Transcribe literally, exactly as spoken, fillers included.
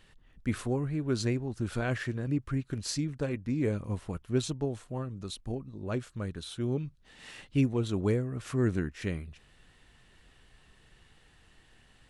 before he was able to fashion any preconceived idea of what visible form this potent life might assume, he was aware of further change.